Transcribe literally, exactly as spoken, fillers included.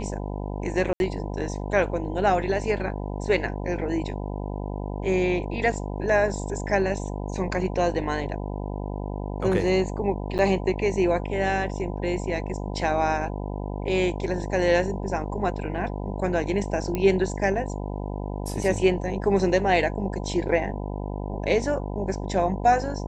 es de rodillos, entonces claro, cuando uno la abre y la cierra suena el rodillo. Eh, y las, las escalas son casi todas de madera. Entonces okay. como que la gente que se iba a quedar siempre decía que escuchaba eh, que las escaleras empezaban como a tronar cuando alguien está subiendo escalas, sí, se sí. asientan y como son de madera como que chirrean. Eso, como que escuchaban pasos